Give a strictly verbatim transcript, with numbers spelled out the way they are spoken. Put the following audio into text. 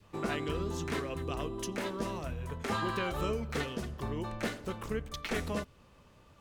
Bangers were about to arrive with their vocal group, the Crypt Kicker.